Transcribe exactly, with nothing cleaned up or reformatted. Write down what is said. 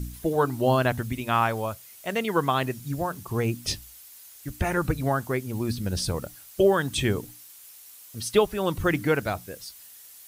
four and one after beating Iowa. And then you're reminded you weren't great. You're better, but you weren't great, and you lose to Minnesota. Four and two. I'm still feeling pretty good about this.